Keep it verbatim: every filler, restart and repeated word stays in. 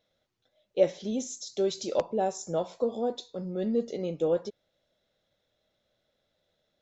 Er fließt durch die Oblast Nowgorod und mündet in den dort